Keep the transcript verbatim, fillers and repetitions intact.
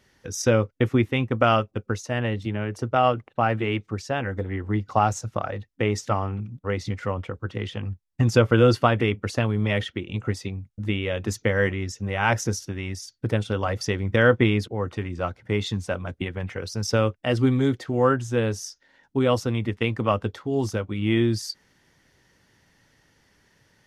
So if we think about the percentage, you know, it's about five to eight percent are going to be reclassified based on race neutral interpretation. And so for those five to eight percent, we may actually be increasing the uh, disparities in the access to these potentially life-saving therapies or to these occupations that might be of interest. And so as we move towards this, we also need to think about the tools that we use.